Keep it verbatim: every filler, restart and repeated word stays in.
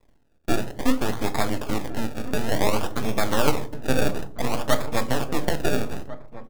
Lokalität, die aus dieser Lauf,